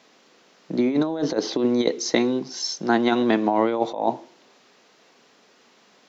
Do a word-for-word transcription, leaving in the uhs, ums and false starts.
Do you know where is Sun Yat Sen Nanyang Memorial Hall?